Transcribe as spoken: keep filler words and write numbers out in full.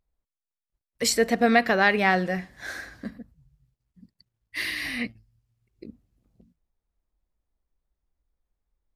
İşte tepeme kadar geldi.